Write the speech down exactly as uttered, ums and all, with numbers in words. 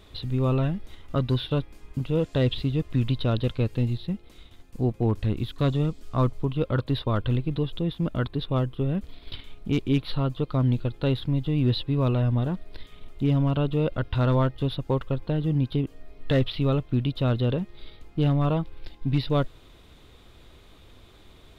USB वाला है, और दूसरा जो है टाइप सी जो पीडी चार्जर कहते हैं जिसे, वो पोर्ट है। इसका जो है आउटपुट जो अड़तीस वाट है, लेकिन दोस्तों इसमें अड़तीस वाट जो है ये एक साथ जो काम नहीं करता। इसमें जो यूएसबी वाला है हमारा, ये हमारा जो है अट्ठारह वाट जो सपोर्ट करता है। जो नीचे टाइप सी वाला पीडी चार्जर है ये हमारा बीस वाट